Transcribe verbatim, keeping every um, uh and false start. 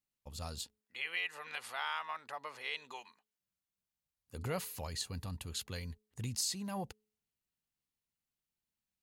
of Zaz. David from the farm on top of Haingum. The gruff voice went on to explain that he'd seen our